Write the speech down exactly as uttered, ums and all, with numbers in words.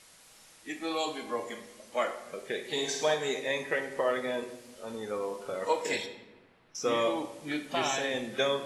it will all be broken apart. Okay, can you explain the anchoring part again? I need a little clarification. Okay. So you, you you're saying don't